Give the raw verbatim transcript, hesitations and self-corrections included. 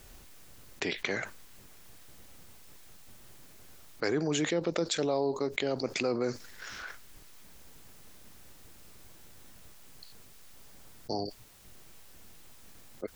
ठीक है। अरे मुझे क्या पता चला होगा, क्या मतलब है। ओ,